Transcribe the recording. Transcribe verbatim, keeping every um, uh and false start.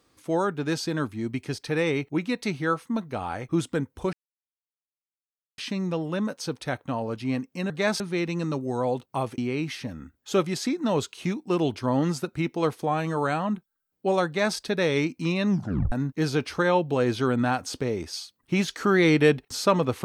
Forward to this interview because today we get to hear from a guy who's been pushing the limits of technology and innovating in the world of aviation. So have you seen those cute little drones that people are flying around? Well, our guest today, Ian Glenn, is a trailblazer in that space. He's created some of the